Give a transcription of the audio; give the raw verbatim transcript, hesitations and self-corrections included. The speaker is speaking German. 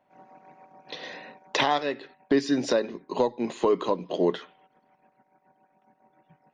Tarek biss in sein Roggen-Vollkornbrot.